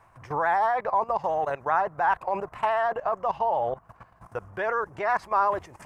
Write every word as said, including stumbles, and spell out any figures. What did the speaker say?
drag on the hull and ride back on the pad of the hull, the better gas mileage and